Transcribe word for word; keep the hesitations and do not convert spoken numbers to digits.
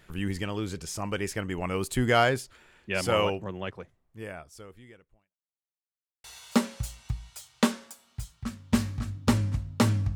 review. He's going to lose it to somebody. It's going to be one of those two guys. Yeah, so, more, more than likely. Yeah, so if you get a point.